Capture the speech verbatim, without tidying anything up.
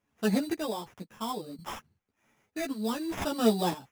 for him to go off to college. He had one summer left